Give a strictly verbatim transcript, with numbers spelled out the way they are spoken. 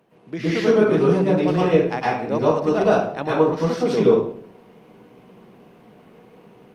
বিশ্বব্যাপী রোহিঙ্গা নিধনের এক নিরবতা এমন প্রশ্ন ছিল